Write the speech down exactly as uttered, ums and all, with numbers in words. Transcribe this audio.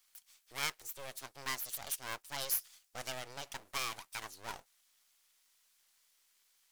It happens to a mass situation or a place where they would make a bed out of rope.